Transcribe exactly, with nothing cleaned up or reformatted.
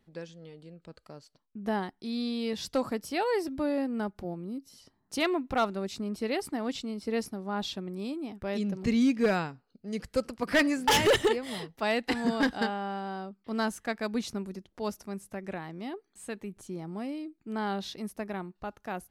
Даже не один подкаст. Да, и что хотелось бы напомнить... Тема, правда, очень интересная, очень интересно ваше мнение. Поэтому... Интрига! Никто-то пока не знает тему. Поэтому э, у нас, как обычно, будет пост в Инстаграме с этой темой. Наш Инстаграм подкаст